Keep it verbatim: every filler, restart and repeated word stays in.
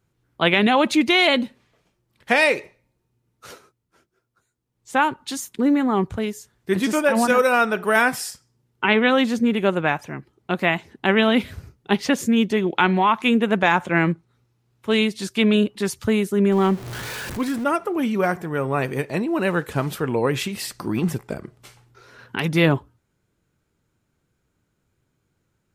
Like, I know what you did. Hey! Stop. Just leave me alone, please. Did I you just, throw that wanna, soda on the grass? I really just need to go to the bathroom. Okay. I really, I just need to, I'm walking to the bathroom. Please, just give me, just please leave me alone. Which is not the way you act in real life. If anyone ever comes for Lori, she screams at them. I do.